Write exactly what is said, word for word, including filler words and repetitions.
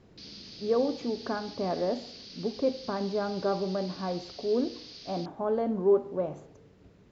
Yio Chu Kang Terrace Bukit Panjang Government High School and Holland Road West